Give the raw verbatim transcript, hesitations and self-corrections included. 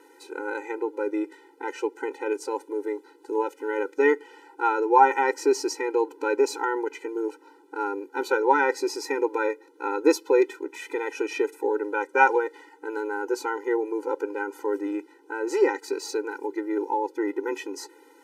uh, handled by the actual print head itself moving to the left and right up there. Uh, the y-axis is handled by this arm, which can move, um, I'm sorry, the y-axis is handled by uh, this plate, which can actually shift forward and back that way, and then uh, this arm here will move up and down for the uh, z-axis, and that will give you all three dimensions.